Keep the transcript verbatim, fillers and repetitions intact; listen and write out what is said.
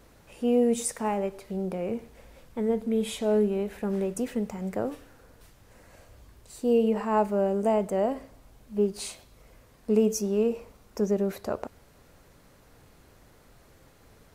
huge skylit window, and let me show you from the different angle. Here you have a ladder which leads you to the rooftop.